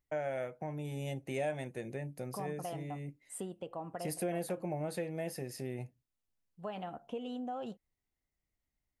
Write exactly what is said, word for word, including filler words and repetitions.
ah, como mi identidad, ¿me entiendes? Entonces Comprendo. sí, Sí, te sí comprendo estuve en eso totalmente. como unos seis meses, sí. Bueno, qué lindo y